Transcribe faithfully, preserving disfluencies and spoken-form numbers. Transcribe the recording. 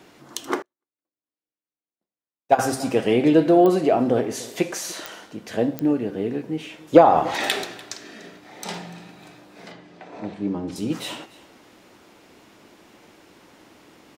Das ist die geregelte Dose, die andere ist fix. Die trennt nur, die regelt nicht. Ja, und wie man sieht,